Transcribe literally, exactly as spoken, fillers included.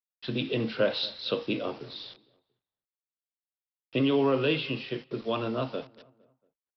to the interests of the others. In your relationship with one another,